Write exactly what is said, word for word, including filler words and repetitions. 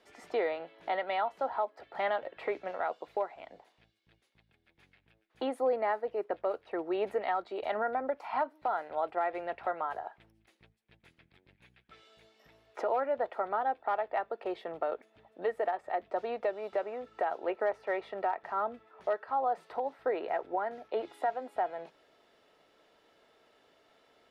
to steering, and it may also help to plan out a treatment route beforehand. Easily navigate the boat through weeds and algae, and remember to have fun while driving the Tormata. To order the Tormata product application boat, visit us at w w w dot lake restoration dot com or call us toll-free at one eight seven seven,